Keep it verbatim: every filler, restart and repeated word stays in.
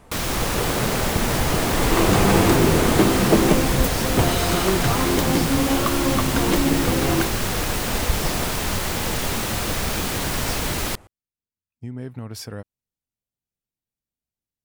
You may have noticed that our